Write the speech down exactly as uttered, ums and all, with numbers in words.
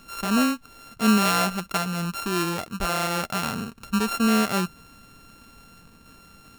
summer, and now I have gone into the um, conditioner as